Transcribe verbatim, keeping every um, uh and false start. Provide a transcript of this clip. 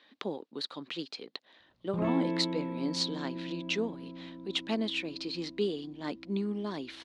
port was completed, Laurent experienced lively joy, which penetrated his being like new life